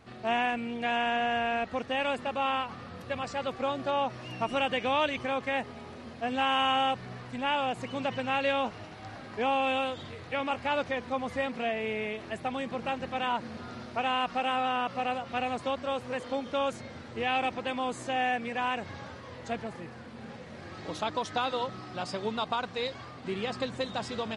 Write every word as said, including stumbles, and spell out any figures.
Um, uh, portero estaba demasiado pronto afuera de gol y creo que en la final, la segunda penal, yo, yo, yo he marcado que como siempre y está muy importante para, para, para, para, para nosotros, tres puntos y ahora podemos eh, mirar Champions League. Os ha costado la segunda parte, dirías que el Celta ha sido mejor.